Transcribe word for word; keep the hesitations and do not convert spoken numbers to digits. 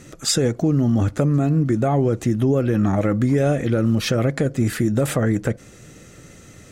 سيكون مهتما بدعوة دول عربية إلى المشاركة في دفع تكلفة